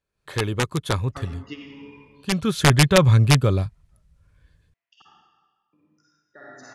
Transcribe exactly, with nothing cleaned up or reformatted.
ଖେଳିବାକୁ ଚାହୁଁଥିଲି, କିନ୍ତୁ ସିଡ଼ିଟା ଭାଙ୍ଗିଗଲା।